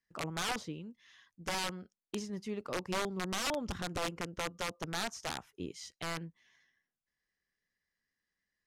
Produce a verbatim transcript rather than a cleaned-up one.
allemaal zien, dan is het natuurlijk ook heel normaal om te gaan denken dat dat de maatstaf is. En